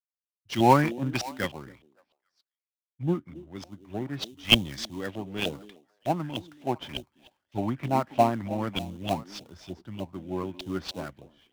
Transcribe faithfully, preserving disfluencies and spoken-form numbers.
Joy and discovery. Newton was the greatest genius who ever lived, and the most fortunate, for we cannot find more than once a system of the world to establish.